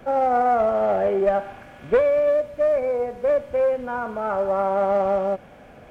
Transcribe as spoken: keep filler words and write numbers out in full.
आया देते देते न मावा